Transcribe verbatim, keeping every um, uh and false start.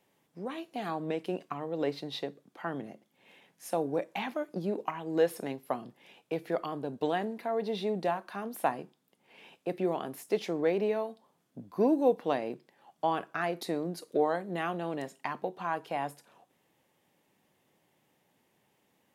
right now making our relationship permanent. So wherever you are listening from, if you're on the blend encourages you dot com site, if you're on Stitcher Radio, Google Play, on iTunes, or now known as Apple Podcasts,